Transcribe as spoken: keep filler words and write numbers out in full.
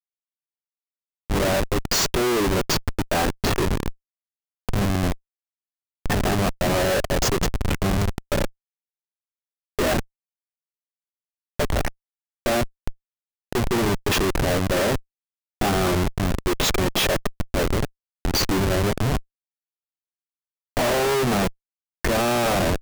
Yeah, it's story that's back to um, and I'm not aware as it's become, but yeah. Okay. Well, we really appreciate your time there. Um, we're just going to check over and see what I know. Oh my god.